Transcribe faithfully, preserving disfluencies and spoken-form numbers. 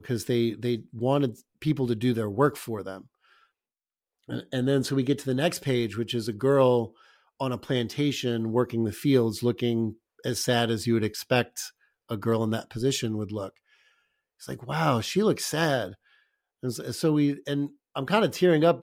because they, they wanted people to do their work for them. And, and then, so we get to the next page, which is a girl on a plantation working the fields, looking as sad as you would expect a girl in that position would look. It's like, wow, she looks sad. And so we, and I'm kind of tearing up